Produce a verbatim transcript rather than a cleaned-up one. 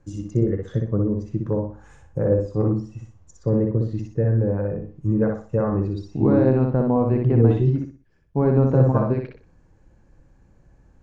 visiter. Elle est très connue aussi pour euh, son, son écosystème euh, universitaire, mais aussi Ouais, notamment avec M I T. biologique. Ouais, C'est notamment ça. avec